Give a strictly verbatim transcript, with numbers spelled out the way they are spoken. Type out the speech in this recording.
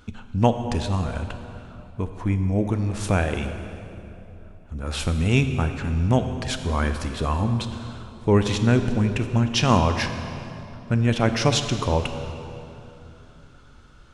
not desired, were Queen Morgan le Fay. And as for me, I cannot describe these arms, for it is no point of my charge, and yet I trust to God